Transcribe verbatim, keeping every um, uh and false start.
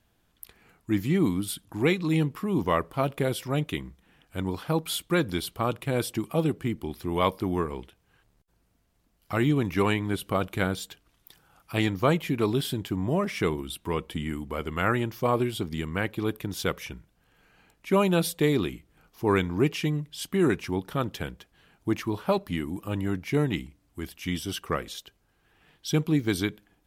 Reviews greatly improve our podcast ranking and will help spread this podcast to other people throughout the world. Are you enjoying this podcast? I invite you to listen to more shows brought to you by the Marian Fathers of the Immaculate Conception. Join us daily for enriching spiritual content, which will help you on your journey with Jesus Christ. Simply visit